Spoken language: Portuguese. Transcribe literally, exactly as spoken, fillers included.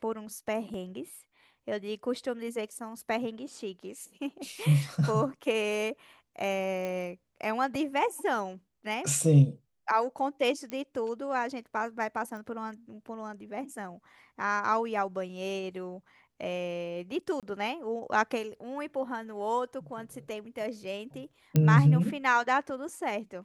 por uns perrengues. Eu de- costumo dizer que são uns perrengues chiques, porque é, é uma diversão, né? Sim. Ao contexto de tudo, a gente pa- vai passando por uma, por uma diversão. A- Ao ir ao banheiro, é, de tudo, né? O, aquele, um empurrando o outro quando se tem muita gente, mas no Uhum. final dá tudo certo.